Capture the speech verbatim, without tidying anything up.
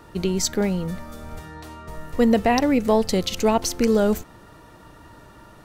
L E D screen. When the battery voltage drops below